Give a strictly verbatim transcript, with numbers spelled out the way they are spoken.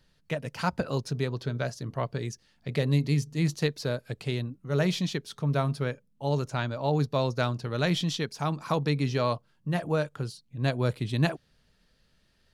get the capital to be able to invest in properties. Again, these these tips are, are key, and relationships come down to it all the time. It always boils down to relationships. How how big is your network? Because your network is your network.